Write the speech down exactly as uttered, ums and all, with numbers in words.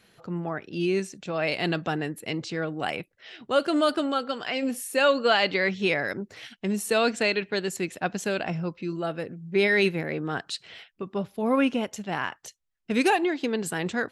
More ease, joy, and abundance into your life. Welcome, welcome, welcome. I'm so glad you're here. I'm so excited for this week's episode. I hope you love it very, very much. But before we get to that, have you gotten your human design chart